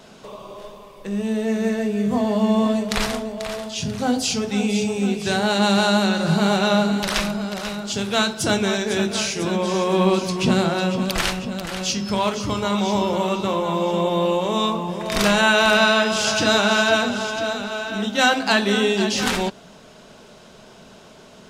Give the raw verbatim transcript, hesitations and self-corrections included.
ای وای چقدر شدی در هم، چقدر تنت شد کم، چی کار کنم حالا لشکر میگن علی شما